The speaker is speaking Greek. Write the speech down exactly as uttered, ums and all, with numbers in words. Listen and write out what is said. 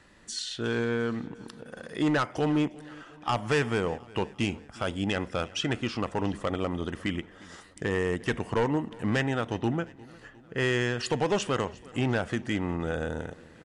Είναι ακόμη αβέβαιο το τι θα γίνει, αν θα συνεχίσουν να φορούν τη φανέλα με τον Τριφίλη ε, και του χρόνου. Μένει να το δούμε. Ε, στο ποδόσφαιρο είναι αυτή την ε,